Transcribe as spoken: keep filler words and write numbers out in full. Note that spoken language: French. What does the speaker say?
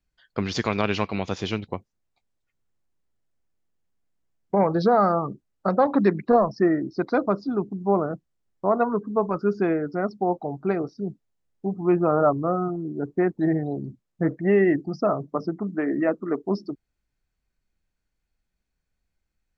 Comme je sais qu'en général, les gens commencent assez jeunes, quoi. Bon, déjà, en en tant que débutant, c'est, c'est très facile le football, hein. On aime le football parce que c'est c'est un sport complet aussi. Vous pouvez jouer avec la main, la tête, et les pieds et tout ça. Parce que toutes les- il y a tous les postes.